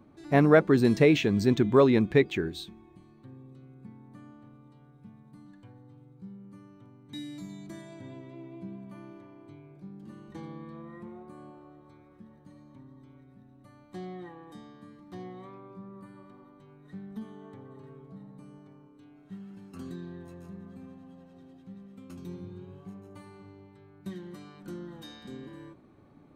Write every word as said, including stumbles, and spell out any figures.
and representations into brilliant pictures.